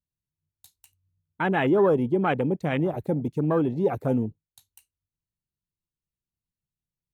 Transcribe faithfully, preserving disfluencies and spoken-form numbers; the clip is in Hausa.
Ana yawan rigima da mutane a kan bikin Maulidi a Kano.